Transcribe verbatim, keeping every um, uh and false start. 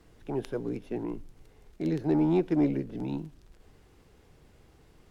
событиями или знаменитыми людьми.